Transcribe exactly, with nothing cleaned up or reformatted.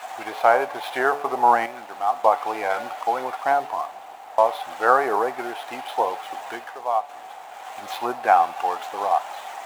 We decided to steer for the moraine under Mount Buckley and, pulling with crampons, across some very irregular steep slopes with big crevasses and slid down towards the rocks.